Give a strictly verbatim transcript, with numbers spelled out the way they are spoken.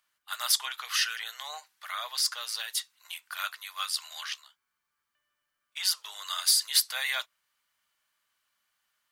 А насколько в ширину, право сказать, никак невозможно. Избы у нас не стоят